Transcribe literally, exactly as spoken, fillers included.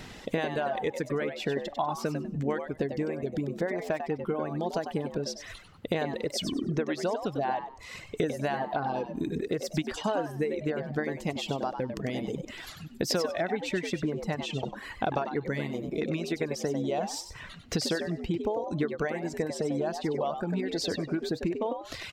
And uh, it's a great church, awesome work that they're doing. They're being very effective, growing multi-campus. And it's the result of that is that uh, it's because they, they're very intentional about their branding. So every church should be intentional about your branding. It means you're going to say yes to certain people. Your brand is going to say yes, you're welcome here to certain groups of people.